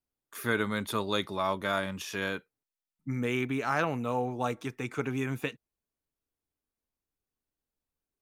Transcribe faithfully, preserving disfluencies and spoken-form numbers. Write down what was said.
fit him into Lake Laogai and shit. Maybe, I don't know, like, if they could've even fit